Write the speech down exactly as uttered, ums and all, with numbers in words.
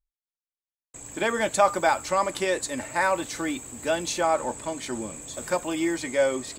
Today we're going to talk about trauma kits and how to treat gunshot or puncture wounds. A couple of years ago,